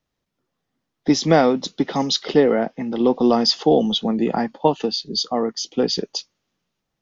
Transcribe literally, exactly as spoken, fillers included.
This mode becomes clearer in the localized forms when the hypotheses are explicit.